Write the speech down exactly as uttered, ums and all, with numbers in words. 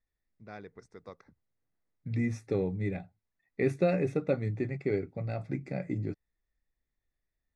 Dale, pues te toca. Listo, mira. Esta, esta también tiene que ver con África y yo